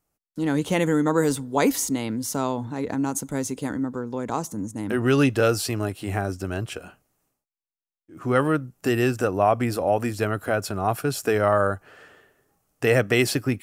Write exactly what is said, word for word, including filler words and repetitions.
You know, he can't even remember his wife's name, so I, I'm not surprised he can't remember Lloyd Austin's name. It really does seem like he has dementia. Whoever it is that lobbies all these Democrats in office, they are, they have basically